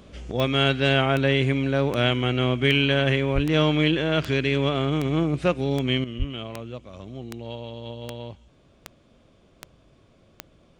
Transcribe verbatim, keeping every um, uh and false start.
وماذا عليهم لو آمنوا بالله واليوم الآخر وأنفقوا مما رزقهم الله